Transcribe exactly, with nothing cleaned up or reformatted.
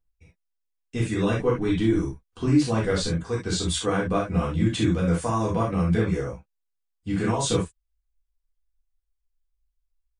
If you like what we do, please like us and click the subscribe button on YouTube and the follow button on Vimeo. You can also